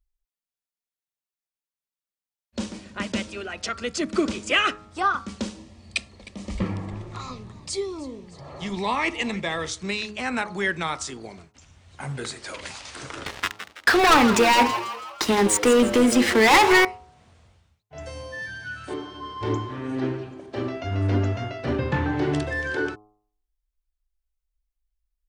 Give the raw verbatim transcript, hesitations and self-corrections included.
I bet you like chocolate chip cookies, yeah? Yeah. Oh, dude. You lied and embarrassed me and that weird Nazi woman. I'm busy, Toby. Come on, Dad. Can't stay busy forever.